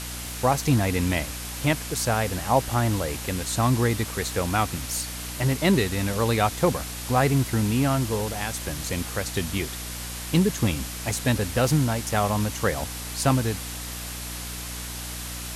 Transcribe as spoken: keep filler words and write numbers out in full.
Frosty night in May, camped beside an alpine lake in the Sangre de Cristo Mountains, and it ended in early October, gliding through neon gold aspens in Crested Butte. In between, I spent a dozen nights out on the trail, summited